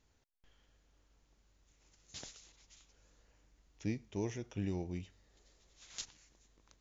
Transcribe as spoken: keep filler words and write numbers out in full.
ты тоже клевый